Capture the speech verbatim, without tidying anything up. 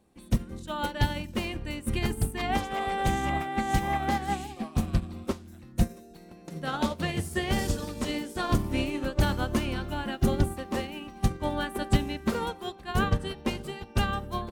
Chora e tenta esquecer. Talvez seja um desafio. Eu tava bem, agora você vem com essa de me provocar, de pedir pra voltar.